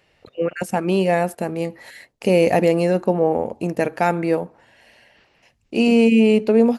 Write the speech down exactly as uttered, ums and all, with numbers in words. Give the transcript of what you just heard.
con unas amigas también que habían ido como intercambio y tuvimos